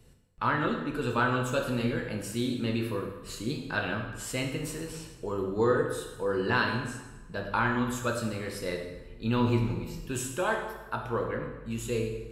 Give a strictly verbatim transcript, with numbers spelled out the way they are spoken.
Arnold, because of Arnold Schwarzenegger, and C, maybe for C, I don't know, sentences or words or lines that Arnold Schwarzenegger said in all his movies. To start a program, you say